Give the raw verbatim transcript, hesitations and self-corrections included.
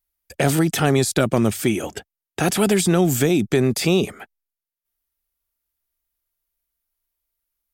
every time you step on the field. That's why there's no vape in team.